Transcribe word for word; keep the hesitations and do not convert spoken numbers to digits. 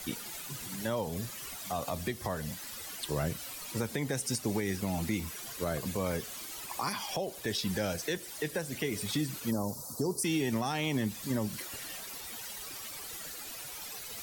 no, a, a big part of me. Right. Because I think that's just the way it's going to be. Right. But I hope that she does. If if that's the case, if she's, you know, guilty and lying and, you know,